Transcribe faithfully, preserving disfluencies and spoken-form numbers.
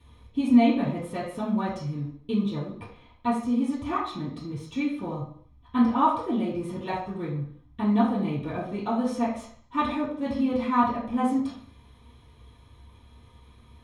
His neighbour had said some word to him, in joke, as to his attachment to Miss Trefoil, and after the ladies had left the room, another neighbour of the other sex had hoped that he had had a pleasant